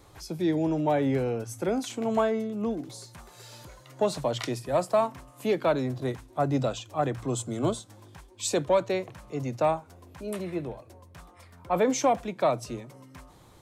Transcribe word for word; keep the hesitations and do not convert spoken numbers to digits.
să fie unul mai uh, strâns și unul mai loose. Poți să faci chestia asta, fiecare dintre Adidas are plus-minus și se poate edita individual. Avem și o aplicație